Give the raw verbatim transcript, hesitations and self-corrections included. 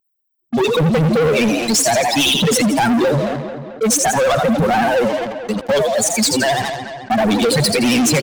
Muy contento de estar aquí presentando esta nueva temporada del podcast, que es una maravillosa experiencia